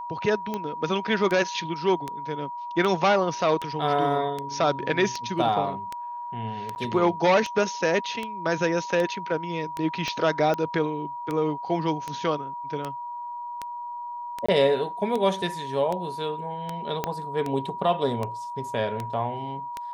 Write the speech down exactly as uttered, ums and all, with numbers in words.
Porque é Duna, mas eu não queria jogar esse estilo de jogo, entendeu? E não vai lançar outro jogo de Duna, Ah, sabe? É nesse sentido que eu tô tá. falando. Hum, Tipo, eu entendi. gosto da setting, mas aí a setting pra mim é meio que estragada pelo, pelo como o jogo funciona, entendeu? É, eu- como eu gosto desses jogos, eu não, eu não consigo ver muito problema, pra ser sincero. Então.